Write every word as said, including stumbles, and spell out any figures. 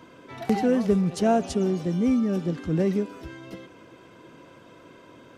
Eso desde muchacho, desde niño, desde el colegio.